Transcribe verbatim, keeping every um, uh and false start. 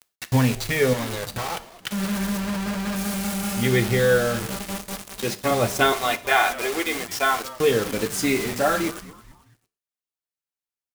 twenty-two on the top, you would hear just kind of a sound like that, but it wouldn't even sound as clear. But it's see, it's already